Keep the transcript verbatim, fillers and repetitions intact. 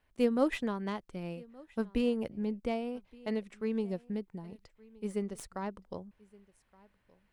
The emotion on that day of being at midday and of dreaming of midnight is indescribable.